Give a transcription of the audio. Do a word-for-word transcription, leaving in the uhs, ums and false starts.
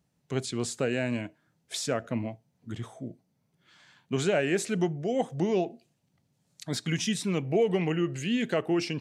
противостояние всякому греху. Друзья, если бы Бог был исключительно Богом любви, как очень